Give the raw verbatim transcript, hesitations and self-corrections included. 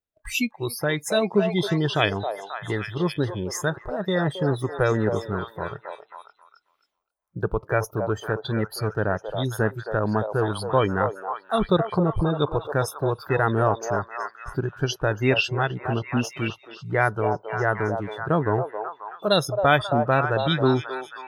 Psikusa i całkowicie się mieszają, więc w różnych miejscach pojawiają się zupełnie różne utwory. Do podcastu Doświadczenie Psychoterapii zawitał Mateusz Zbojna, autor konopnego podcastu Otwieramy oczy, który przeczyta wiersz Marii Konopnickiej Jadą, jadą dzieci drogą oraz baśń Barda Beagle